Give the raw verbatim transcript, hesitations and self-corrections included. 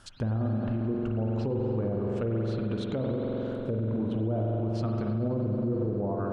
Down, he looked more closely at her face and discovered that it was wet with something more than river water.